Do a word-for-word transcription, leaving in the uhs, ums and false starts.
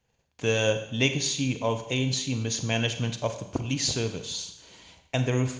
the legacy of A N C mismanagement of the police service, and the